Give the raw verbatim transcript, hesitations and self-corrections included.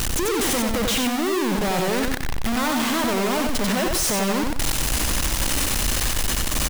Didn't think that you knew better, and I had a right to hope so.